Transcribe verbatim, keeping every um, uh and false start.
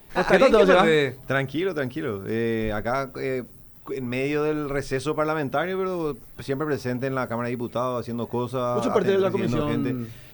Ah, ¿Qué tal, te Tranquilo, tranquilo. Eh, acá eh, en medio del receso parlamentario, pero siempre presente en la Cámara de Diputados, haciendo cosas. ¿Mucho parte de la comisión? Gente.